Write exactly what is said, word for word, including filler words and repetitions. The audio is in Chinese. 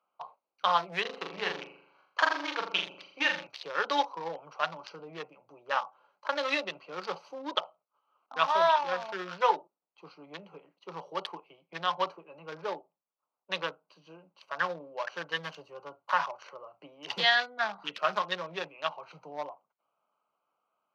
啊，云饼月饼，它的那个饼月饼皮儿都和我们传统吃的月饼不一样，它那个月饼皮儿是酥的，然后里面是肉，就是云腿，就是火腿，云南火腿的那个肉，那个就是反正我是真的是觉得太好吃了，比天哪，比传统那种月饼要好吃多了。